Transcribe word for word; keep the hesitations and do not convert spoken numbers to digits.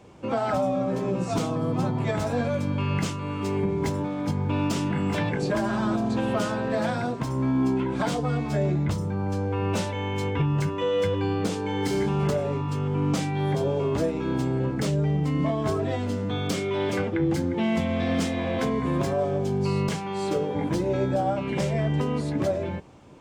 Time to find out how I made pray for rain in the morning. Thoughts so big I can't explain.